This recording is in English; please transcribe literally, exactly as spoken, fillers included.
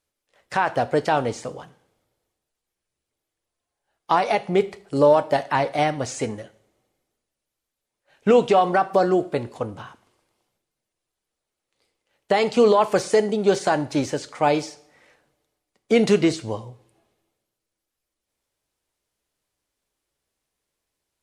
ข้าแต่พระเจ้าในสวรรค์ I admit Lord that I am a sinner ลูกยอมรับว่าลูกเป็นคนบาป Thank you Lord for sending your son Jesus Christ into this world